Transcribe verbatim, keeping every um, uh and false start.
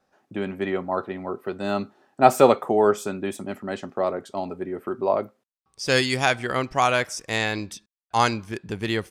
doing video marketing work for them. And I sell a course and do some information products on the Video Fruit blog. So you have your own products, and on the Video